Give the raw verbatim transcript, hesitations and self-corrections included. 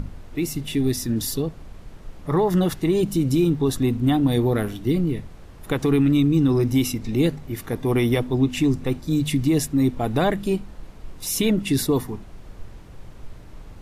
тысяча восемьсот, ровно в третий день после дня моего рождения, в который мне минуло десять лет и в который я получил такие чудесные подарки, в семь часов утра.